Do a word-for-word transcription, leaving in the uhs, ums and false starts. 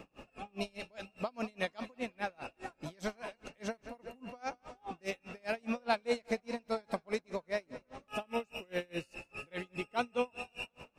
ni, vamos, ni en el campo ni en nada. Y eso, eso es por culpa de, de ahora mismo de las leyes que tienen todos estos políticos que hay. Estamos pues reivindicando